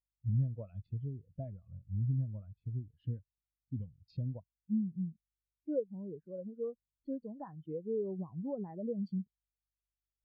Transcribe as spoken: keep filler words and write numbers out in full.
名片过来，其实也代表了明信片过来，其实也是一种牵挂。嗯嗯，这位朋友也说了，他说就是总感觉这个网络来的恋情